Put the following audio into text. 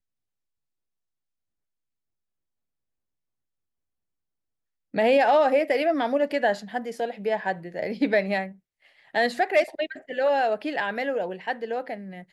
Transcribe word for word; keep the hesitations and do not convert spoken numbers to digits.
ما هي اه هي تقريبا معمولة كده عشان حد يصالح بيها حد تقريبا يعني. انا مش فاكرة اسمه ايه، بس اللي هو وكيل اعماله او الحد اللي هو كان